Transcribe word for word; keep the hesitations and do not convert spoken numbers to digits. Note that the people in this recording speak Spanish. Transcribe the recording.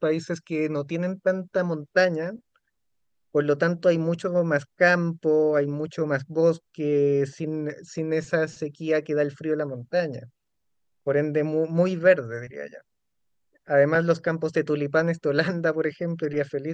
países que no tienen tanta montaña, por lo tanto hay mucho más campo, hay mucho más bosque, sin, sin esa sequía que da el frío de la montaña. Por ende, mu- muy, verde, diría yo. Además, los campos de tulipanes de Holanda, por ejemplo, iría feliz.